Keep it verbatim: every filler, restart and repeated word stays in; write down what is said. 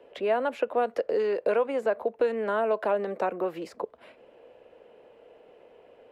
Czy ja na przykład y, robię zakupy na lokalnym targowisku.